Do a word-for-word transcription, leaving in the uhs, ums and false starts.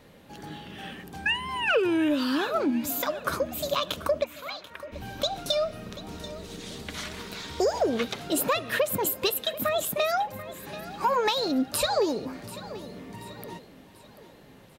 Mm, so cozy I can go to sleep. Thank you. Ooh, is that Christmas biscuits I smell? Homemade too.